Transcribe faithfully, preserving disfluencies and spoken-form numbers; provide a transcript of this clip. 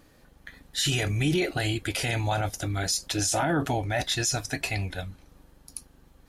She immediately became one of the most desirable matches of the kingdom.